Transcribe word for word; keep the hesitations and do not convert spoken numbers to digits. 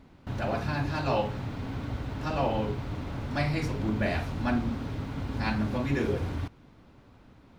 แต่ว่าถ้าถ้าเราถ้าเราไม่ให้สมบูรณ์แบบมันงานมันก็ไม่เดิน